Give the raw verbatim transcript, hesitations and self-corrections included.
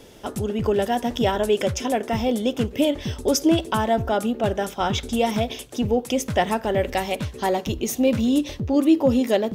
अब उर्वी को लगा था कि आरव एक अच्छा लड़का है, लेकिन फिर उसने आरव का भी पर्दाफाश किया है कि वो किस तरह का लड़का है। हालांकि इसमें भी पूर्वी को ही गलत